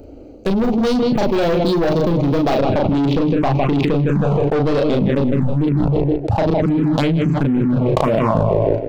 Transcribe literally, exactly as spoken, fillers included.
The movement's popularity was also driven by the population frustration over the public mind